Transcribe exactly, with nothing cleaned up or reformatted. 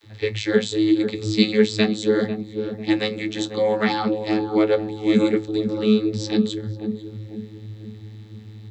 picture so you can see your sensor, and then you just go around, and what a beautifully clean sensor.